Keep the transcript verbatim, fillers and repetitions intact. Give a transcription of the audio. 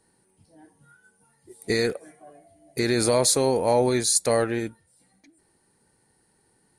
It it is also always started